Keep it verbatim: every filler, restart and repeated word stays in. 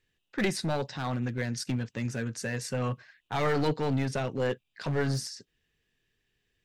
pretty small town in the grand scheme of things, I would say. So our local news outlet covers